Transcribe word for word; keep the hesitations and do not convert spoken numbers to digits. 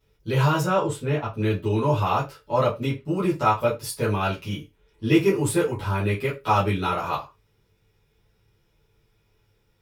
لہٰذا اس نے اپنے دونوں ہاتھ اور اپنی پوری طاقت استعمال کی لیکن اسے اٹھانے کے قابل نہ رہا۔